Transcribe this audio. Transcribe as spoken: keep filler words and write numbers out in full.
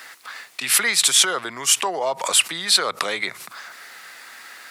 De fleste søer vil nu stå op og spise og drikke.